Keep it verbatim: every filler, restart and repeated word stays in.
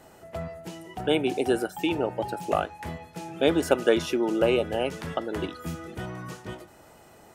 Maybe it is a female butterfly. Maybe someday she will lay an egg on a leaf.